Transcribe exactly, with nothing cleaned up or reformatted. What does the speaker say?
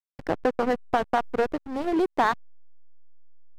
a pessoa vai passar por outra que nem ele tá.